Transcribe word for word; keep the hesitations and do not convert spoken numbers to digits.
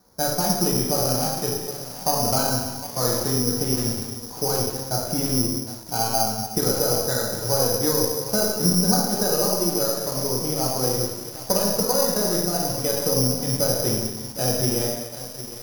Uh, thankfully, because I'm active on the band, I've been receiving quite a few um, Q S L cards via Europe. Uh, have to say, a lot of these are from European operators, but I'm surprised every time to get some interesting uh, D X.